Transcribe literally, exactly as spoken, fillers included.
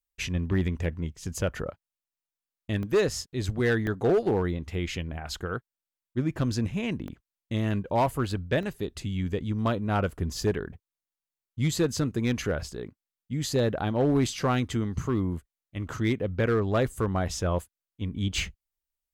and breathing techniques, et cetera. And this is where your goal orientation, asker, really comes in handy and offers a benefit to you that you might not have considered. You said something interesting. You said, I'm always trying to improve and create a better life for myself in each